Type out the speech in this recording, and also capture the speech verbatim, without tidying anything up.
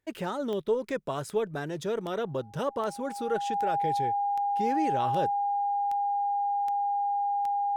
મને ખ્યાલ નહોતો કે પાસવર્ડ મેનેજર મારા બધા પાસવર્ડ સુરક્ષિત રાખે છે. કેવી રાહત!